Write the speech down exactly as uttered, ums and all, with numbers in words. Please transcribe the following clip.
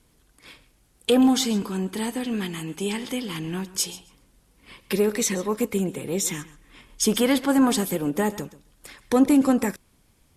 Hemos encontrado el manantial de la noche. Creo que es algo que te interesa. Si quieres podemos hacer un trato. Ponte en contacto.